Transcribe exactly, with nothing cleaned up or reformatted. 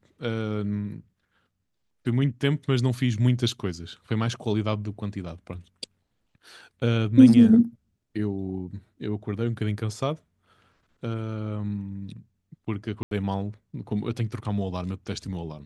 Ahm, Foi muito tempo, mas não fiz muitas coisas. Foi mais qualidade do que quantidade, pronto. Ah, de manhã Uhum. eu, eu acordei um bocadinho cansado, ahm, porque acordei mal. Como, eu tenho que trocar o meu alarme, eu detesto o meu alarme.